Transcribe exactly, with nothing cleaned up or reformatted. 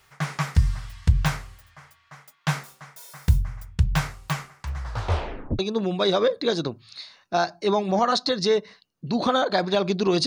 কিন্তু মুম্বাই হবে, ঠিক আছে। তো এবং মহারাষ্ট্রের যে দুখানা ক্যাপিটাল কিন্তু রয়েছে